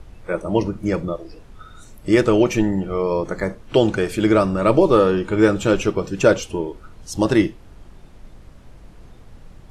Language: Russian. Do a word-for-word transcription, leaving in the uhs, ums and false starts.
а может быть не обнаружил. И это очень э, такая тонкая филигранная работа. И когда я начинаю человеку отвечать, что смотри,